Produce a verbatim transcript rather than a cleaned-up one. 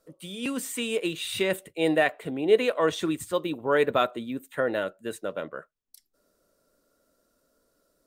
do you see a shift in that community, or should we still be worried about the youth turnout this November?